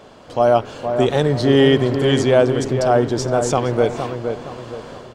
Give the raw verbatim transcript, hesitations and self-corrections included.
Player. The energy, the enthusiasm is contagious, and that's something that